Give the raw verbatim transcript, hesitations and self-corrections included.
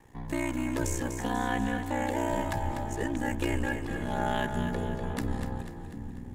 तेरी मुस्कान पे जिंदगी लुटा दूं।